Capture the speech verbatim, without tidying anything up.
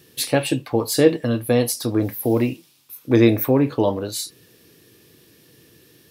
captured Port Said and advanced to wind forty within forty kilometres